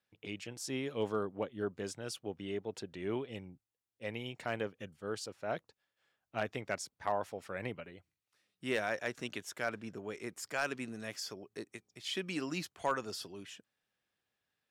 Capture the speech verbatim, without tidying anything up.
agency over what your business will be able to do in any kind of adverse effect, I think that's powerful for anybody. Yeah, I, I think it's got to be the way. It's got to be the next. It, it, it should be at least part of the solution.